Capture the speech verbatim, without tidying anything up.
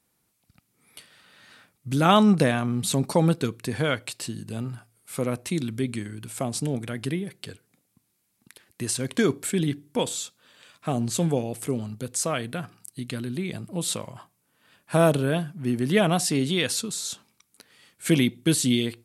Bland dem som kommit upp till högtiden för att tillbe Gud fanns några greker. De sökte upp Filippos, han som var från Betsaida i Galileen, och sa: Herre, vi vill gärna se Jesus. Filippus gick